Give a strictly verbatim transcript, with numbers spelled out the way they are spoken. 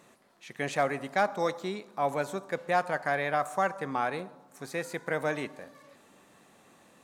Și când și-au ridicat ochii, au văzut că piatra care era foarte mare fusese prăvălită.